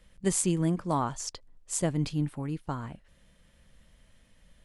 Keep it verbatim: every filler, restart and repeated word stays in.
The Sea Link lost, seventeen forty-five.